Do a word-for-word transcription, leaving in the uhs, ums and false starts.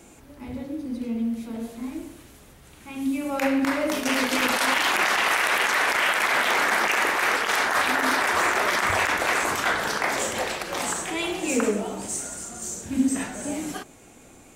I don't think he's running first time. Thank you, volunteers. Thank you.